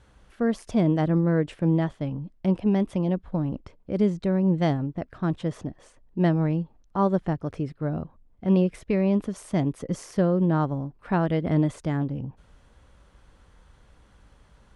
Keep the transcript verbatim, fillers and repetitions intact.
First ten that emerge from nothing and commencing in a point, it is during them that consciousness, memory, all the faculties grow, and the experience of sense is so novel, crowded, and astounding.